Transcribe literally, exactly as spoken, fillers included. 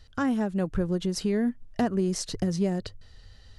I have no privileges here, at least as yet.